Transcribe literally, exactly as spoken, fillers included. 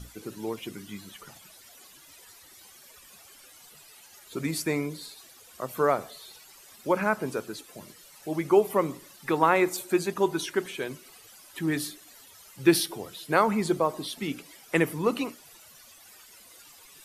but to the Lordship of Jesus Christ. So these things are for us. What happens at this point? Well, we go from Goliath's physical description to his discourse. Now he's about to speak. And if looking